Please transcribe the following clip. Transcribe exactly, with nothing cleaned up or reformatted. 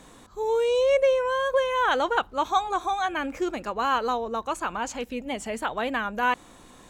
หุยดีมากเลยอะแล้วแบบเราห้องเราห้องอันนั้นคือเหมือนกับว่าเราเราก็สามารถใช้ฟิตเนสใช้สระว่ายน้ำได้